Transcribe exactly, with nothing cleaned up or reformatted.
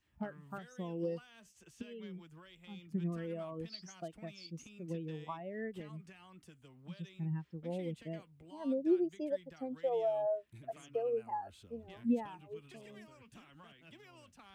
part and parcel with last segment with Ray Haynes, entrepreneurial. It's just like that's just the way you're wired, and you just kind of have to roll with it. Yeah, maybe we see the potential of a skill we have. You know? Yeah. Just give me a little time, right? Give me a little time.